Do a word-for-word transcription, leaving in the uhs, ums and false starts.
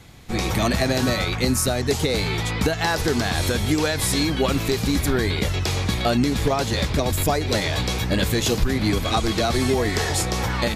Week on M M A Inside the Cage, the aftermath of U F C one fifty-three, a new project called Fightland, an official preview of Abu Dhabi Warriors, and